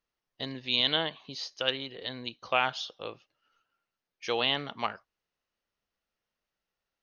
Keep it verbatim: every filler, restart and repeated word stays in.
In Vienna he studied in the class of Johann Marc.